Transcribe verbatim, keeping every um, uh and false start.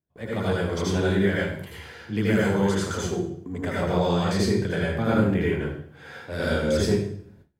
Ekana on sellainen live, live-oiskaisu, mikä tavallaan esittelee bändin. Sitten